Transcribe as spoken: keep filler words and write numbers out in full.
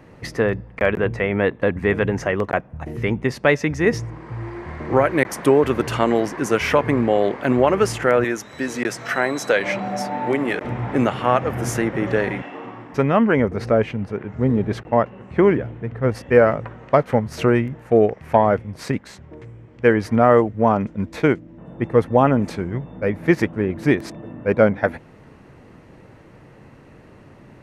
is to go to the team at, at Vivid and say, look, I, I think this space exists. Right next door to the tunnels is a shopping mall and one of Australia's busiest train stations, Wynyard, in the heart of the C B D. The numbering of the stations at Wynyard is quite peculiar because there are platforms three, four, five and six. There is no one and two, because one and two, they physically exist, they don't have